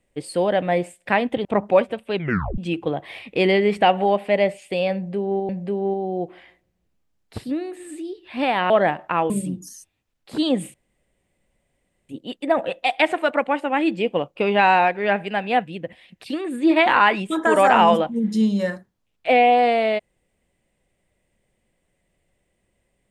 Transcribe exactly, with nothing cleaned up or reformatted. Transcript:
professora, mas cá entre a proposta foi ridícula. Eles estavam oferecendo do quinze reais hora aula. Isso. quinze. E, e não, e- essa foi a proposta mais ridícula que eu já, que eu já vi na minha vida. quinze reais por Quantas hora aulas aula. por dia? É,